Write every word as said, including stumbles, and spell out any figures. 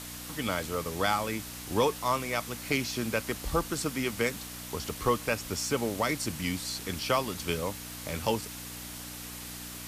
organizer of the rally wrote on the application that the purpose of the event was to protest the civil rights abuse in Charlottesville and host